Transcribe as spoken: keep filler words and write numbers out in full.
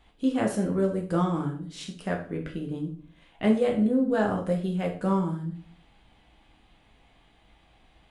He hasn't really gone, she kept repeating, and yet knew well that he had gone.